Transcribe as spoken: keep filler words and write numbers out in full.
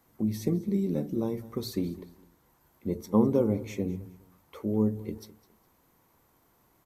We simply let life proceed in its own direction toward its